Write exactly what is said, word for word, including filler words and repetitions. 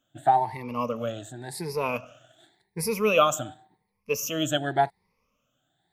and follow him in all their ways. And this is uh, this is really awesome, this series that we're about to